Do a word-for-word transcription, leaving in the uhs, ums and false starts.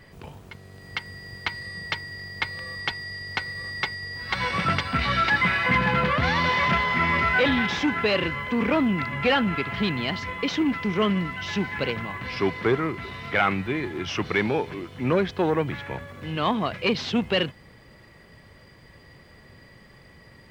El Super Turrón Gran Virginias es un turrón supremo. Super, grande, supremo, no es todo lo mismo. No, es super